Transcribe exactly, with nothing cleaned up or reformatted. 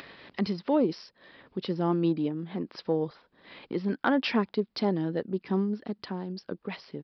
and his voice, which is our medium henceforth, is an unattractive tenor that becomes at times aggressive.